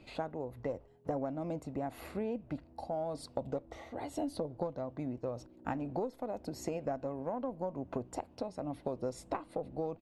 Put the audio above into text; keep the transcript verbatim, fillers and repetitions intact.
shadow of death, that we're not meant to be afraid because of the presence of God that will be with us. And it goes further to say that the rod of God will protect us, and of course the staff of God